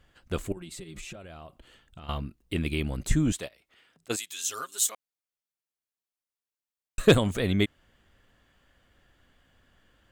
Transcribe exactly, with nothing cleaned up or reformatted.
the forty save shutout um, in the game on Tuesday. Does he deserve the start? and he made